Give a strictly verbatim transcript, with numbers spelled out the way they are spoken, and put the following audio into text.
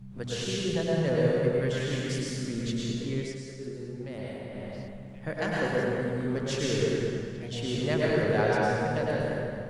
But she did not know if her shrieks reached the ears of the man. Her effort grew mature, and she would never go back to her feather.